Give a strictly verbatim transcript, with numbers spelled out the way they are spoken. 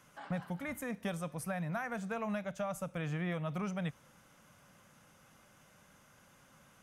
Med poklici, kjer zaposleni največ delovnega časa preživijo na družbenih